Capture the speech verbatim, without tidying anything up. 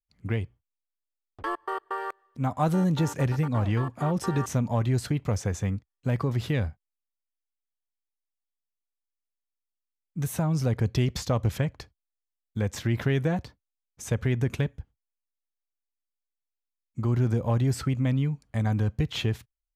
Great. Now, other than just editing audio, I also did some audio suite processing, like over here. This sounds like a tape stop effect. Let's recreate that. Separate the clip. Go to the audio suite menu and under pitch shift,